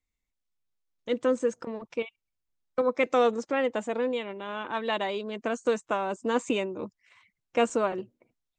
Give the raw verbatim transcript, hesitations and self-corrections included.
Entonces, como que, como que todos los planetas se reunieron a hablar ahí mientras tú estabas naciendo, casual.